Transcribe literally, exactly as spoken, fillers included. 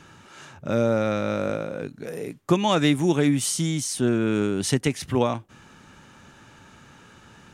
Euh, comment avez-vous réussi ce, cet exploit ?